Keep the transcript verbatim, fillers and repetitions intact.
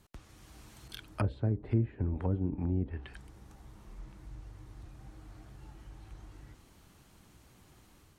A citation wasn't needed.